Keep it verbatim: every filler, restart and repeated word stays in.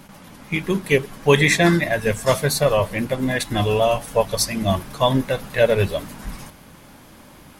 He took a position as a professor of international law focusing on counter-terrorism.